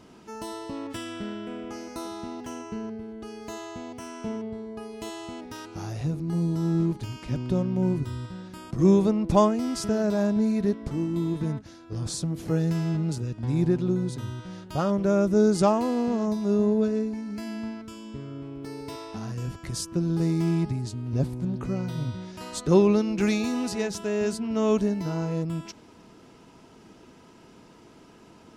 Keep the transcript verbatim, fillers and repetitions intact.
I have moved and kept on moving, proven points that I needed proving, lost some friends that needed losing, found others on the way. I have kissed the ladies and left them crying, stolen dreams, yes, there's no denying.